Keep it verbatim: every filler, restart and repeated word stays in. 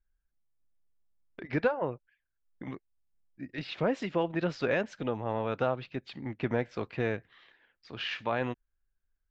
Genau. Ich weiß nicht, warum die das so ernst genommen haben, aber da habe ich ge gemerkt, so, okay, so Schwein